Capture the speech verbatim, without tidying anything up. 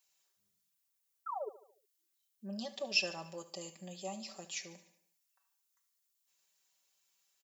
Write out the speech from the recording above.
Мне тоже работает, но я не хочу.